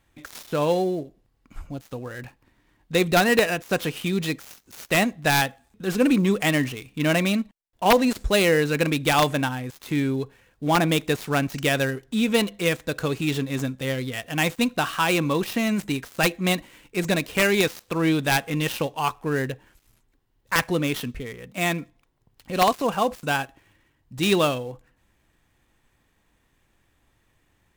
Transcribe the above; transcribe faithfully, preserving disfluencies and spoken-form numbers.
so, what's the word? They've done it at such a huge extent that there's going to be new energy. You know what I mean? All these players are going to be galvanized to want to make this run together, even if the cohesion isn't there yet. And I think the high emotions, the excitement is going to carry us through that initial awkward acclimation period. And it also helps that D'Lo,